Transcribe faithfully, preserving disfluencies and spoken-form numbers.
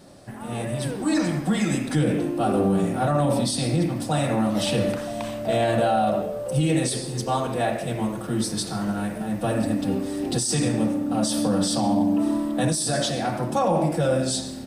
And he's really, really good, by the way. I don't know if you've seen him. He's been playing around the ship. And uh, he and his, his mom and dad came on the cruise this time, and I, I invited him to, to sit in with us for a song. And this is actually apropos because